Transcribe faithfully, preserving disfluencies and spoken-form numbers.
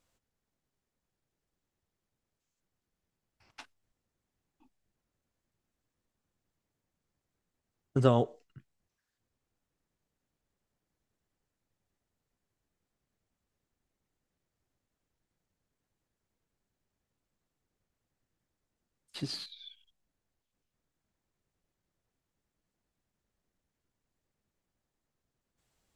那种其实